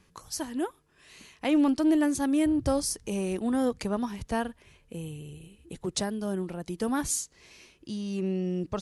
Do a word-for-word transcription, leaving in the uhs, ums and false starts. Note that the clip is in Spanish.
cosas, ¿no? Hay un montón de lanzamientos, eh, uno que vamos a estar eh, escuchando en un ratito más. Y por